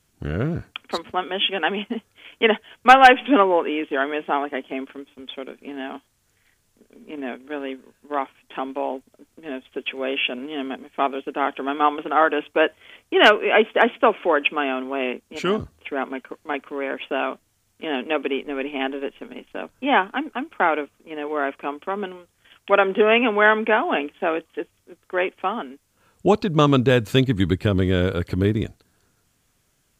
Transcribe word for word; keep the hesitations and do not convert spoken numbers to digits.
Yeah. From Flint, Michigan. I mean, you know, my life's been a little easier. I mean, it's not like I came from some sort of, you know, you know, really rough, tumble, you know, situation. You know, my, my father's a doctor, my mom was an artist, but, you know, I, I still forged my own way, you sure. know, throughout my my career. So, you know, nobody nobody handed it to me. So, yeah, I'm I'm proud of, you know, where I've come from and what I'm doing and where I'm going. So it's it's, it's great fun. What did Mom and Dad think of you becoming a, a comedian?